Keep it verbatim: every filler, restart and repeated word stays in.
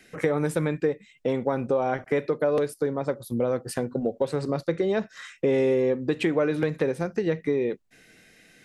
porque honestamente en cuanto a que he tocado estoy más acostumbrado a que sean como cosas más pequeñas. Eh, de hecho, igual es lo interesante, ya que